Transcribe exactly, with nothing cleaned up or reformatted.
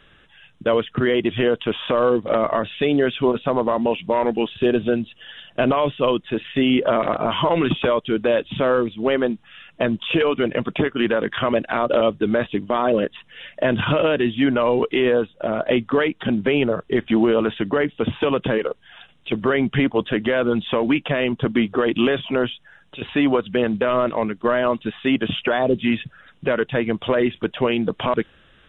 that was created here to serve uh, our seniors, who are some of our most vulnerable citizens, and also to see uh, a homeless shelter that serves women and children, in particular, that are coming out of domestic violence. And H U D, as you know, is uh, a great convener, if you will. It's a great facilitator to bring people together. And so we came to be great listeners, to see what's being done on the ground, to see the strategies that are taking place between the public